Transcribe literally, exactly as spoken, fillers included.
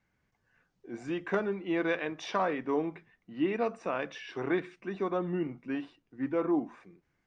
Sie können Ihre Entscheidung jederzeit schriftlich oder mündlich widerrufen.